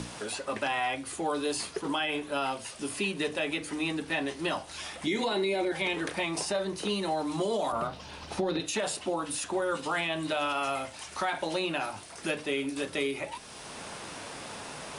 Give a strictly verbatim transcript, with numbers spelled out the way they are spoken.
a bag for this, for my uh, the feed that I get from the independent mill. You, on the other hand, are paying seventeen or more for the Chessboard Square brand uh, Crapolina that they that they